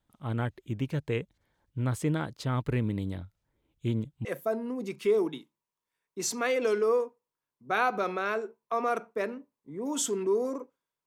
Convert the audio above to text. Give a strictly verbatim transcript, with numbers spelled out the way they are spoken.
ᱟᱱᱟᱴ ᱤᱫᱤ ᱠᱟᱛᱮ ᱱᱟᱥᱮᱱᱟᱜ ᱪᱟᱯ ᱨᱮ ᱢᱤᱱᱟᱹᱧᱟ ᱾ ᱤᱧ e fannuji kewɗi Ismaila Lo, Baba Maal, Omar Pène, Youssou Ndour